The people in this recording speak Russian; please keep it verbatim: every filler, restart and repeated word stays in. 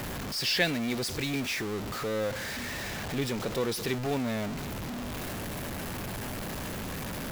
совершенно невосприимчивы к людям, которые с трибуны